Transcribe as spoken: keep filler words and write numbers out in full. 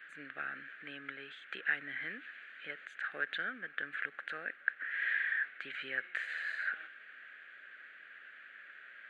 waren nämlich die eine hin, jetzt heute mit dem Flugzeug. Die wird